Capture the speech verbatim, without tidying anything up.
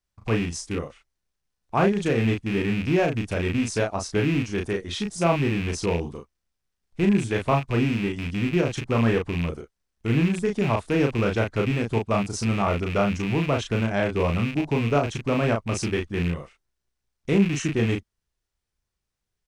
yapmayı istiyor. Ayrıca emeklilerin diğer bir talebi ise asgari ücrete eşit zam verilmesi oldu. Henüz refah payı ile ilgili bir açıklama yapılmadı. Önümüzdeki hafta yapılacak kabine toplantısının ardından Cumhurbaşkanı Erdoğan'ın bu konuda açıklama yapması bekleniyor. En düşük emekli